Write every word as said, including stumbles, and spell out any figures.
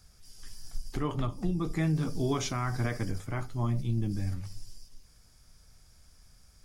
Troch noch ûnbekende oarsaak rekke de frachtwein yn de berm.